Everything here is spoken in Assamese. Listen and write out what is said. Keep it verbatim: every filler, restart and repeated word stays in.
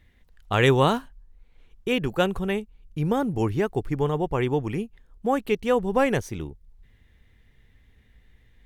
আৰে ৱাহ! এই দোকানখনে ইমান বঢ়িয়া কফি বনাব পাৰিব বুলি মই কেতিয়াও ভবাই নাছিলো।